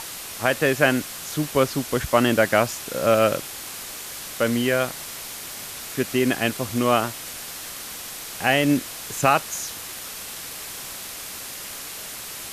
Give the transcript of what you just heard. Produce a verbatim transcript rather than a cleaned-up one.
Heute ist ein super, super spannender Gast äh, bei mir, für den einfach nur ein Satz